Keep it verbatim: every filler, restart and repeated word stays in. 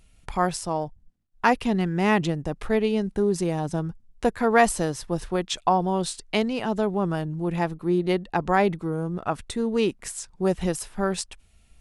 parcel. I can imagine the pretty enthusiasm, the caresses with which almost any other woman would have greeted a bridegroom of two weeks with his first